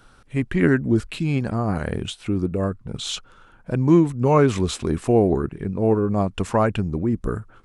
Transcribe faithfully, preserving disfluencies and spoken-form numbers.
He peered with keen eyes through the darkness, and moved noiselessly forward in order not to frighten the weeper,